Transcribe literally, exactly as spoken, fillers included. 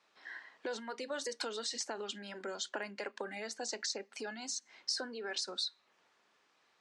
Los motivos de estos dos Estados miembros para interponer estas excepciones son diversos.